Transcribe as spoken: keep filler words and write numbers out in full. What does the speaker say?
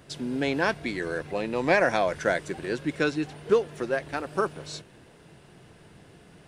This may not be your airplane, no matter how attractive it is, because it's built for that kind of purpose.